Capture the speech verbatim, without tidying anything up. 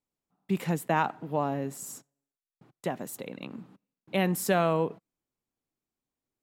because that was devastating. And so